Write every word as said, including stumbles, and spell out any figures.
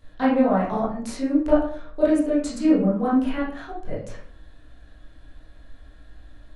I know I oughtn't to, but what is there to do when one can't help it?